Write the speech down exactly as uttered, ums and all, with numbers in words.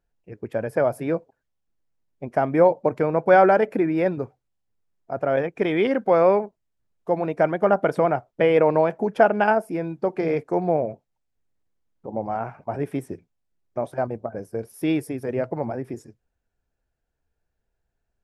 y escuchar ese vacío. En cambio, porque uno puede hablar escribiendo. A través de escribir puedo comunicarme con las personas, pero no escuchar nada siento que es como, como más, más difícil. No sé, a mi parecer. Sí, sí, sería como más difícil.